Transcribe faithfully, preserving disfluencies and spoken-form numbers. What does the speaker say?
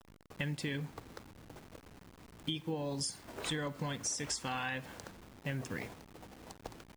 M two equals zero point six five M three.